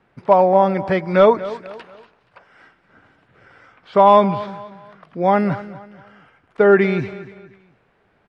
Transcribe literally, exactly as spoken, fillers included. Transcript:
Follow along and take notes. Psalms one thirty.